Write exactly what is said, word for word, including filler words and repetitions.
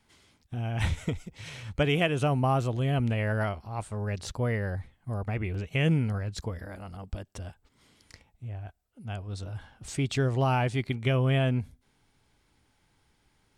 Uh, but he had his own mausoleum there uh, off of Red Square, or maybe it was in Red Square. I don't know. But uh, yeah, that was a feature of life. You could go in.